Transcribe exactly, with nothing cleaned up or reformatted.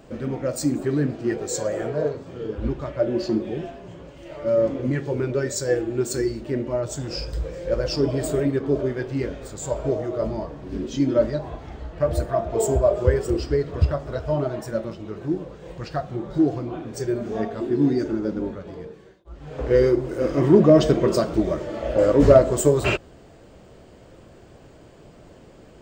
Demokracia në fillim të jetës së ende nuk ka kaluar shumë kohë. Mirë po mendoj se nëse i kemi parasysh edhe shohim historinë e popujve tjerë, se sa kohë ju ka marrë, qindra vjet, prapë se prapë Kosova po ecën shpejt për shkak të rrethonave në cilat është ndërtuar, për shkak të kohën në cilën ka filluar jetën e vet demokratike. Rruga është e përcaktuar. Rruga e Kosovës